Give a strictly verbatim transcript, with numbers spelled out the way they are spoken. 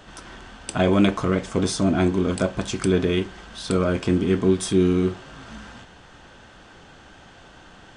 I want to correct for the sun angle of that particular day, so I can be able to